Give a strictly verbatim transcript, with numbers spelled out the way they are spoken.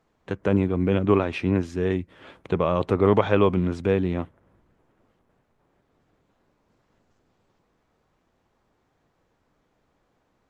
التانية جنبنا دول عايشين ازاي. بتبقى تجربة حلوة بالنسبة لي يعني.